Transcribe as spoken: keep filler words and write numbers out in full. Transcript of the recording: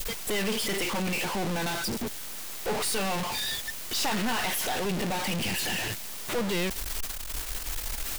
jätteviktigt i kommunikationen att också känna efter och inte bara tänka efter. Och du